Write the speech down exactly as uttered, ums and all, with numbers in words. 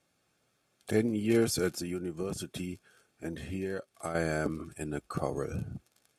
Ten years at the university, and here I am in a chorale.